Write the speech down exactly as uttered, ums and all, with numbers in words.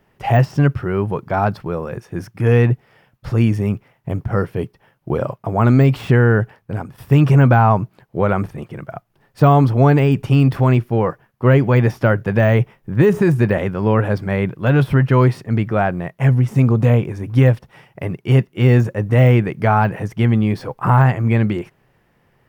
Test and approve what God's will is, his good, pleasing, and perfect will. I want to make sure that I'm thinking about what I'm thinking about. Psalms one eighteen twenty-four. Great way to start the day. This is the day the Lord has made. Let us rejoice and be glad in it. Every single day is a gift, and it is a day that God has given you. So I am going to be